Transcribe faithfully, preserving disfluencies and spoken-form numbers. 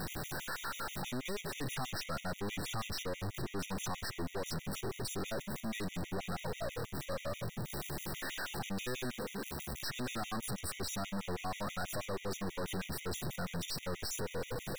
maybe Thompson, I believe Thompson, who was on Thompson, wasn't included, so that maybe one outlier. But, um, I did turn it on for the first time in a while, and I thought I wasn't working the first time, and started to